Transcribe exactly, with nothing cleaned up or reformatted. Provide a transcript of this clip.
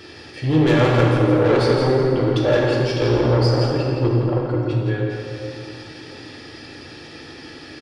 Vielmehr kann von der Äußerung der beteiligten Stellen aus sachlichen Gründen abgewichen werden.